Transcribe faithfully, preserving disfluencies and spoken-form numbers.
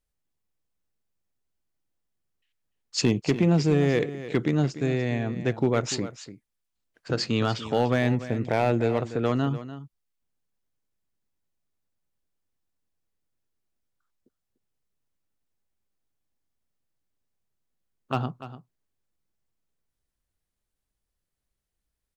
Sí, ¿qué opinas de, qué opinas de, de Cubarsí? O sea, así más joven, central del Barcelona. Ajá.